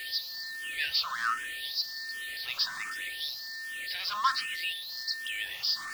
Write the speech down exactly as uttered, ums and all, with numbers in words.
Yes, around. Think so? So it's a much easier to do this.